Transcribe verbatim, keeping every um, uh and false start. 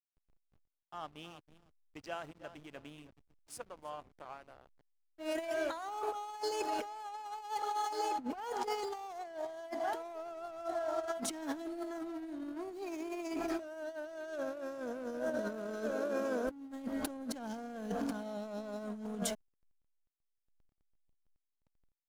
आमीन बिजाहि नबी नबी सल्लल्लाहु तआला। तेरे अमाल का बदला तो जहन्नम है, मैं तो जाता मुझे